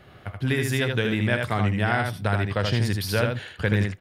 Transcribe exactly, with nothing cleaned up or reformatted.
plaisir de les mettre en lumière dans les prochains épisodes. Prenez le